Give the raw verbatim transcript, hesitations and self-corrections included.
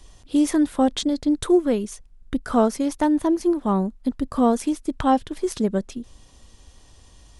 He is unfortunate in two ways, because he has done something wrong and because he is deprived of his liberty.